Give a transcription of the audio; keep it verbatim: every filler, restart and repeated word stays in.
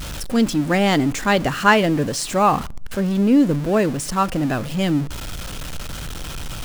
Squinty ran and tried to hide under the straw, for he knew the boy was talking about him.